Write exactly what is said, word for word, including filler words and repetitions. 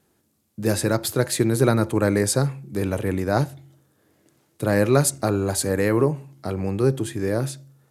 de hacer abstracciones de la naturaleza, de la realidad, traerlas al cerebro, al mundo de tus ideas